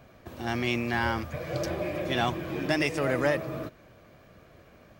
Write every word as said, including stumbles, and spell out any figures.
I mean, um, you know, then they throw the red.